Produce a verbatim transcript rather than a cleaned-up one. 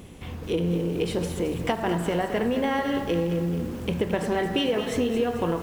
Eh, ellos se escapan hacia la terminal, eh, este personal pide auxilio, por lo